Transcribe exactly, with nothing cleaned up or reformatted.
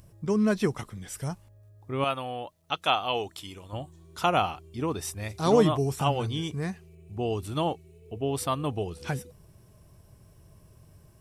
どんな字を書くんですか？これはあの赤青黄色のカラー、色ですね。青い坊さんなんですね。青に坊主のお坊さんの坊主です、はい。